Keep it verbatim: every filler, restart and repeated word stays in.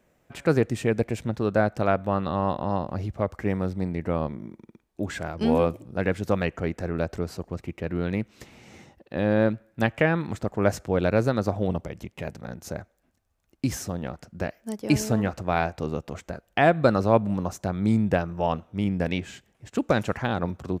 Csak azért is érdekes, mert tudod, általában a, a, a hip-hop krém az mindig a u es á-ból, mm. legalábbis az amerikai területről szokott kikerülni. Nekem, most akkor leszpoilerezem, ez a hónap egyik kedvence. Iszonyat, de nagyon iszonyat jó. Változatos. Tehát ebben az albumon aztán minden van, minden is. És csupán csak három